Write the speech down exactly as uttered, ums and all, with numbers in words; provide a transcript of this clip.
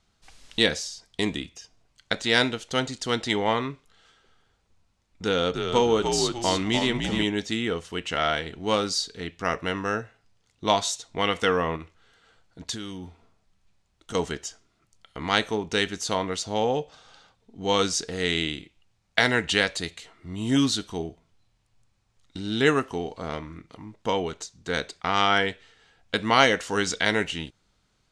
Yes, indeed. At the end of twenty twenty-one, the, the Poets, Poets on Medium, on Medium community, of which I was a proud member, lost one of their own to COVID. Michael David Saunders Hall was a energetic, musical, lyrical um, poet that I admired for his energy.